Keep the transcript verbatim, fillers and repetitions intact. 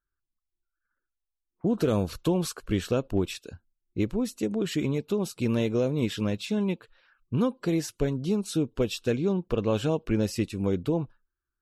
Утром в Томск пришла почта. И пусть я больше и не томский наиглавнейший начальник, но корреспонденцию почтальон продолжал приносить в мой дом,